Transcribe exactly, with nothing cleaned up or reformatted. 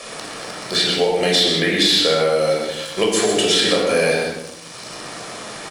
This is what Mason Bees uh, look forward to see up there